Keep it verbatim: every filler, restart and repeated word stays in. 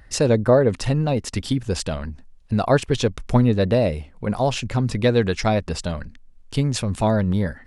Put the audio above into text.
set a guard of ten knights to keep the stone, and the archbishop appointed a day when all should come together to try at the stone, kings from far and near.